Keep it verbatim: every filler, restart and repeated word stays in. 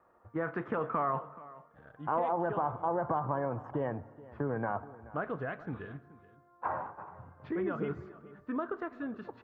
You have to kill Carl. Yeah, I'll, I'll rip off. I'll rip off my own skin. True enough. Michael Jackson did. Jesus. Wait, no, he's, did Michael Jackson just